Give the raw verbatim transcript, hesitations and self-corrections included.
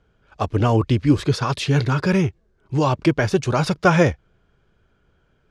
اپنا O T P اس کے ساتھ شیئر نہ کریں۔ وہ آپ کے پیسے چرا سکتا ہے۔